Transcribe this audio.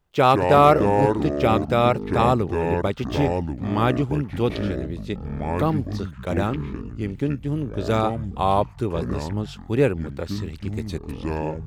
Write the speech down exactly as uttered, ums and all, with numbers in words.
چاک دار گُٹ تہٕ چاک دار تالہٕ وٲلۍ بچہِ چھِ ماجہِ ہُنٛد دۄد چٮ۪نہٕ وِزِ کم ژٕکھ کڑان، ییٚمہِ کِنۍ تِہُنٛد غذا، آب تہٕ وزنَس منٛز ہُرٮ۪ر مُتٲثِر ہٮ۪کہِ گٔژھِتھ۔